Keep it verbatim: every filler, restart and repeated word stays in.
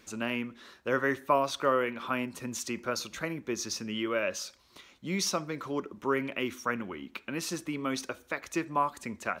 As a name, they're a very fast-growing, high-intensity personal training business in the U S. Use something called Bring a Friend Week, and this is the most effective marketing tactic